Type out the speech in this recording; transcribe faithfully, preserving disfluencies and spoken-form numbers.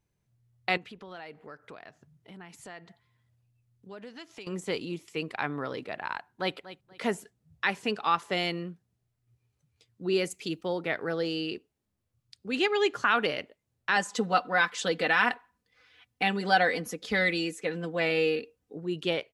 and people that I'd worked with. And I said, what are the things that you think I'm really good at? Like, like, because I think often we as people get really, we get really clouded as to what we're actually good at. And we let our insecurities get in the way. We get